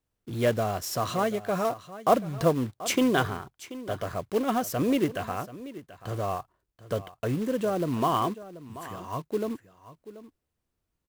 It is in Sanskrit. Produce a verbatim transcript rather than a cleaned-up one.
यदा सहायकः अर्धं छिन्नः ततः पुनः सम्मिलितः तदा तत् ऐन्द्रजालं मां व्याकुलं